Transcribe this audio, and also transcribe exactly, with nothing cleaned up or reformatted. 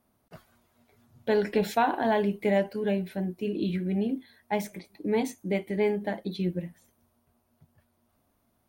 Pel que fa a la literatura infantil i juvenil, ha escrit més de trenta llibres.